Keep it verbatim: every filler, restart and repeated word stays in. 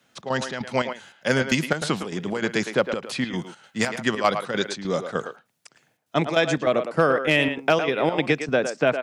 scoring standpoint. And then defensively, the way that they stepped up too, you have to give a lot of credit to uh, Kerr. I'm glad you brought up Kerr. And Elliot, I want to get to that Steph